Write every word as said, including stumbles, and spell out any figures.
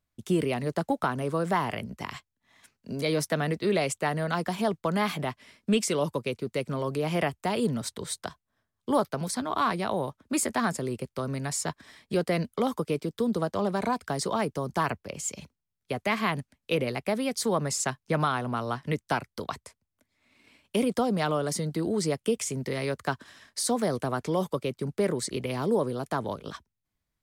kirjan, jota kukaan ei voi väärentää. Ja jos tämä nyt yleistää, niin on aika helppo nähdä, miksi lohkoketjuteknologia herättää innostusta. Luottamushan on A ja O missä tahansa liiketoiminnassa, joten lohkoketjut tuntuvat olevan ratkaisu aitoon tarpeeseen. Ja tähän edelläkävijät Suomessa ja maailmalla nyt tarttuvat. Eri toimialoilla syntyy uusia keksintöjä, jotka soveltavat lohkoketjun perusideaa luovilla tavoilla.